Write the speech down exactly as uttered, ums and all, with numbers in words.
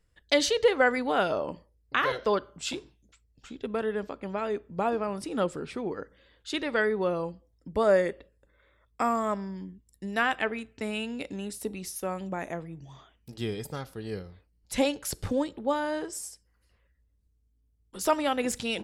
And she did very well. Okay. I thought she she did better than fucking Bobby, Bobby Valentino for sure. She did very well, but um, not everything needs to be sung by everyone. Yeah, it's not for you. Tank's point was, some of y'all niggas can't